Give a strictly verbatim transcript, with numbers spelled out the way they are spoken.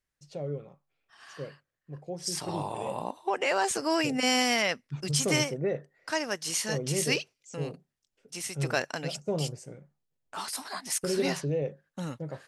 しちゃうような、すごい、もう高級シリーズで、それはすごいそね。うう。ちで、そうなんですよ。で、彼は自炊、そう、自炊家で、うん。そう、自炊っていうか、うん。あの、いや、そうなんひじですよね。あ、そうなんですか。それでそりゃ、なしで、うん。なんか